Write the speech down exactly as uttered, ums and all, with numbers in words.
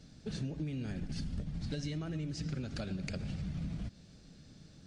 ሙእሚን ነው አይነት ስለዚህ የማንን የምስክርነት ቃል እንቀበል